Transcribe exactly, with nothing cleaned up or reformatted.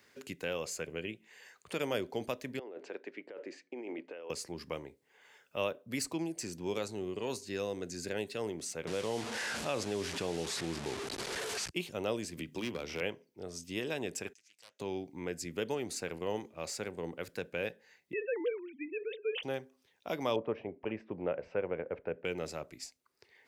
všetky té el es servery, ktoré majú kompatibilné certifikáty s inými té el es službami. Ale výskumníci zdôrazňujú rozdiel medzi zraniteľným serverom a zneužiteľnou službou. Z ich analýzy vyplýva, že zdieľanie certifikátov medzi webovým serverom a serverom ef té pé je nebezpečné, ak má útočník prístup na server ef té pé na zápis.